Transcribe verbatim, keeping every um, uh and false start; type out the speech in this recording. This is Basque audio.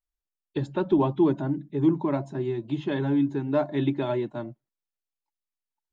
Estatu Batuetan edulkoratzaile gisa erabiltzen da elikagaietan.